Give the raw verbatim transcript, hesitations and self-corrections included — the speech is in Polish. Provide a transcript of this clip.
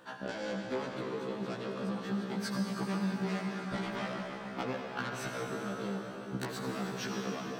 Były to rozwiązania okazało się zbyt skomplikowane, ale Arsenal był na to doskonale przygotowany.